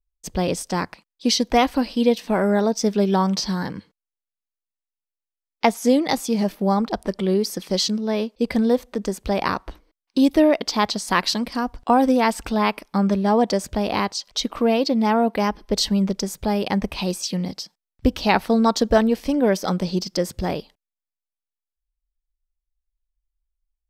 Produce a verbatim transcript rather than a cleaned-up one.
display is stuck. You should therefore heat it for a relatively long time. As soon as you have warmed up the glue sufficiently, you can lift the display up. Either attach a suction cup or the ice clack on the lower display edge to create a narrow gap between the display and the case unit. Be careful not to burn your fingers on the heated display.